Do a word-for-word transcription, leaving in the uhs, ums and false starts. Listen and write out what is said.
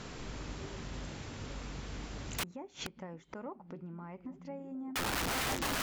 Я считаю, что рок поднимает настроение.